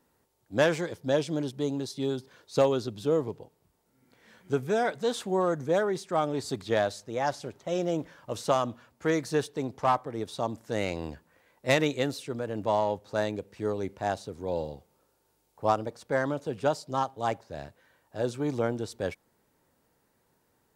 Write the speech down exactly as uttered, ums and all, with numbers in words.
Measure, if measurement is being misused, so is observable. The ver this word very strongly suggests the ascertaining of some pre-existing property of something. Any instrument involved playing a purely passive role. Quantum experiments are just not like that, as we learned especially.